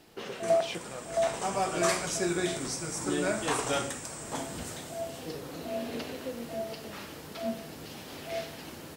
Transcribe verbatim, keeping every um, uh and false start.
شكرا. How about the salvations? That's still there? Yes, done.